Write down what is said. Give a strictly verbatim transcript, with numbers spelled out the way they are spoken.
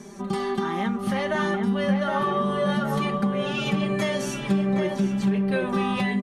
I am fed up with all of your greediness, with your trickery and